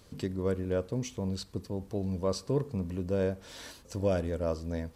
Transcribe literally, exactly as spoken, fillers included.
Говорили о том, что он испытывал полный восторг, наблюдая твари разные.